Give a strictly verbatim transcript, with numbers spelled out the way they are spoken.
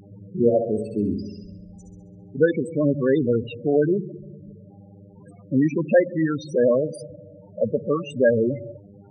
throughout this feast. Leviticus twenty-three, verse forty. And you shall take for yourselves of the first day